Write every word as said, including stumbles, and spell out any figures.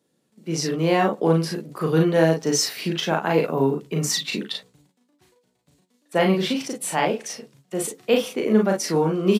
Visionär und Gründer des Future I O Institute. Seine Geschichte zeigt, dass echte Innovation nicht